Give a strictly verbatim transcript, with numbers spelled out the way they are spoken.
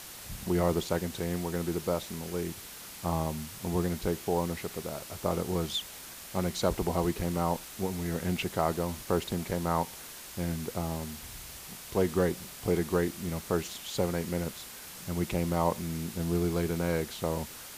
we are the second team. We're going to be the best in the league, um, and we're going to take full ownership of that. I thought it was unacceptable how we came out when we were in Chicago. First team came out and um, played great, played a great, you know, first seven, eight minutes, and we came out and, and really laid an egg. So